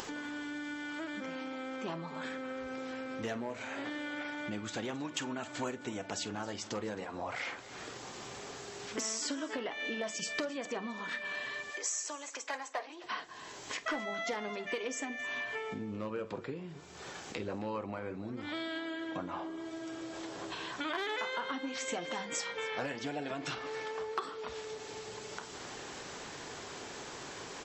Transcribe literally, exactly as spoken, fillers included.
De, de amor. De amor. Me gustaría mucho una fuerte y apasionada historia de amor. Solo que la, las historias de amor son las que están hasta arriba. Como ya no me interesan. No veo por qué. El amor mueve el mundo. ¿O no? A, a, a ver si alcanzo. A ver, yo la levanto.